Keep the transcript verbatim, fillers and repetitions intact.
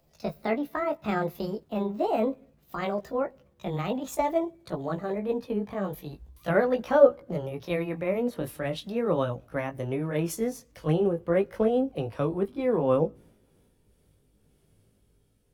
to thirty-five pound-feet, and then final torque to ninety-seven to one hundred two pound-feet. Thoroughly coat the new carrier bearings with fresh gear oil. Grab the new races, clean with brake clean, and coat with gear oil.